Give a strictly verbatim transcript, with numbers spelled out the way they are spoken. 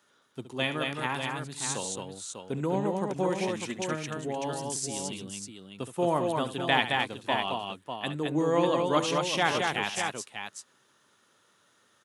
The glamour pattern of his soul, the normal proportions returned to walls and ceiling, the forms melted back into the fog, and the whirl of rushing shadow cats